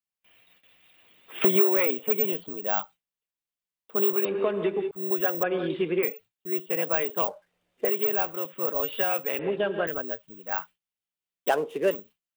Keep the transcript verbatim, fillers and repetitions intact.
브이오에이 세계뉴스입니다. 토니 블링컨 미국 국무장관이 이십일일 스위스 제네바에서 세르게이 라브로프 러시아 외무장관을 만났습니다. 양측은